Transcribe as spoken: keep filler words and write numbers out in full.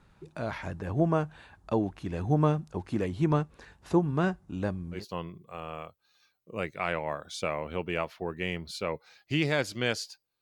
أحدهما أو كلاهما أو كليهما ثم لم. Based on uh, like I R, so he'll be out four games. So he has missed